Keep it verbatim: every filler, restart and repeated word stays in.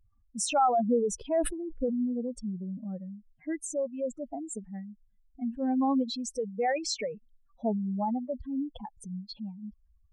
Estralla, who was carefully putting the little table in order, heard Sylvia's defense of her, and for a moment she stood very straight, holding one of the tiny cups in each hand.